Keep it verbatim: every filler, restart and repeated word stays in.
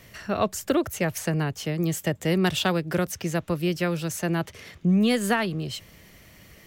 Obstrukcja w Senacie, niestety. Marszałek Grodzki zapowiedział, że Senat nie zajmie się